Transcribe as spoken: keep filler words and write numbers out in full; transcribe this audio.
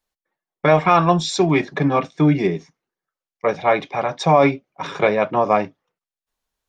Fel rhan o'n swydd cyngorddwydd, roedd rhaid paratoi a chreu adnoddau